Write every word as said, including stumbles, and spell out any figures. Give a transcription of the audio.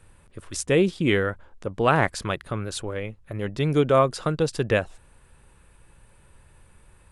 If we stay here, the blacks might come this way, and their dingo dogs hunt us to death.